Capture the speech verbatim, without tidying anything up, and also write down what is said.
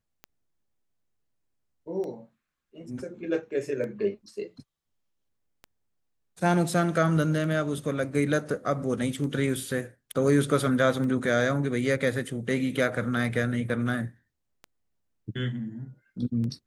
ओ, इन सब की लत कैसे लग गई उसे? नुकसान नुकसान काम धंधे में अब उसको लग गई लत, अब वो नहीं छूट रही उससे। तो वही उसको समझा समझू के आया हूँ कि भैया कैसे छूटेगी, क्या करना है क्या नहीं करना है। हम्म हम्म। हम्म।